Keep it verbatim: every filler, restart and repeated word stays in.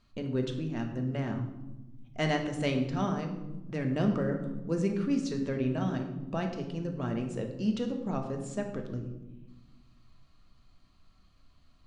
in which we have them now. And at the same time, their number was increased to thirty-nine by taking the writings of each of the prophets separately.